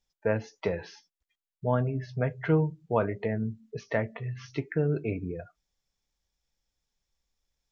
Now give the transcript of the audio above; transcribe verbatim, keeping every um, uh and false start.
West Des Moines Metropolitan Statistical Area.